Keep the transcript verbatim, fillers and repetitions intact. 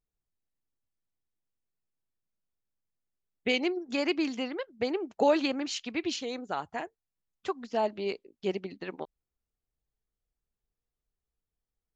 Benim geri bildirimim benim gol yemiş gibi bir şeyim zaten. Çok güzel bir geri bildirim oldu.